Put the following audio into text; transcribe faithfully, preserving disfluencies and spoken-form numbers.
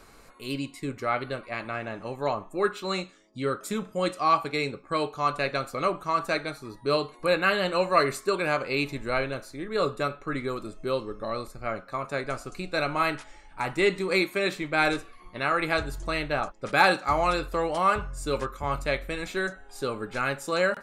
eighty-two driving dunk at ninety-nine overall. Unfortunately, you're two points off of getting the pro contact dunk. So I know contact dunks with this build, but at ninety-nine overall, you're still going to have an eighty-two driving dunk. So you're going to be able to dunk pretty good with this build, regardless of having contact dunks. So keep that in mind. I did do eight finishing batters, and I already had this planned out. The batters I wanted to throw on: Silver Contact Finisher, Silver Giant Slayer,